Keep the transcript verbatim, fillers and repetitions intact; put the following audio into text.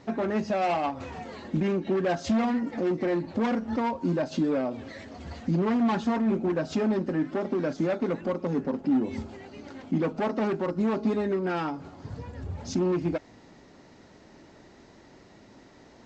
Con esa vinculación entre el puerto y la ciudad. Y no hay mayor vinculación entre el puerto y la ciudad que los puertos deportivos. Y los puertos deportivos tienen una significación